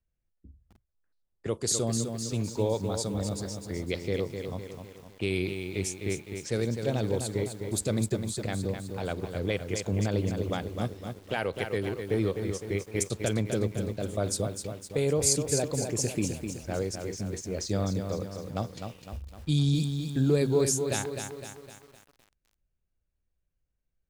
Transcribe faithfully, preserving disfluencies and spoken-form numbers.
Creo que son cinco más o menos este, viajeros, ¿no? que este, se adentran al bosque justamente buscando a la bruja de Blair, que es como una leyenda urbana, ¿no? Claro que te, te digo, este, es totalmente documental falso, pero sí te da como que ese feeling, ¿sabes? Que es investigación y todo, todo, ¿no? Y luego está